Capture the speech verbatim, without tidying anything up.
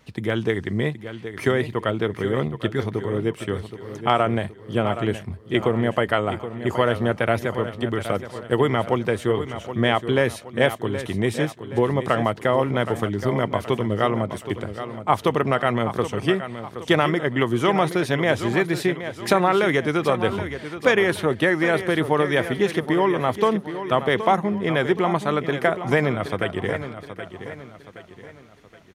και την καλύτερη τιμή, ποιο έχει το καλύτερο προϊόν και ποιο θα το κοροϊδέψει όχι. Άρα, ναι, για να κλείσουμε. Η οικονομία πάει καλά. Η χώρα έχει μια τεράστια προοπτική μπροστά της. Εγώ είμαι απόλυτα αισιόδοξος. Με απλές, εύκολες κινήσεις μπορούμε πραγματικά όλοι να υποφεληθούμε από αυτό το μεγάλωμα της πίτας. Αυτό πρέπει να κάνουμε με προσοχή και να μην εγκλωβιζόμαστε σε μια συζήτηση, ξαναλέω γιατί δεν το αντέχω, περί εσχροκέρδειας, περί φοροδιαφυγής και επί όλων αυτών τα οποία υπάρχουν, είναι δίπλα μας, αλλά τελικά δεν είναι αυτά τα κυρία.